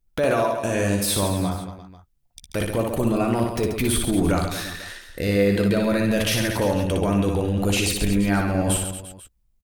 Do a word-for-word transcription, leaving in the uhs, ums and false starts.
Però, eh, insomma, per qualcuno la notte è più scura e dobbiamo rendercene conto quando comunque ci esprimiamo